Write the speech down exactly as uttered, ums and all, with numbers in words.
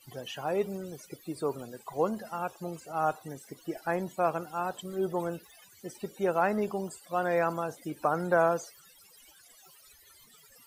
unterscheiden. Es gibt die sogenannten Grundatmungsarten, es gibt die einfachen Atemübungen, es gibt die Reinigungspranayamas, die Bandhas.